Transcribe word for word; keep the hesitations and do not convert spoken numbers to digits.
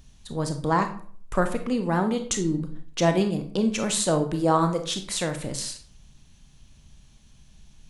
was a black, perfectly rounded tube jutting an inch or so beyond the cheek surface.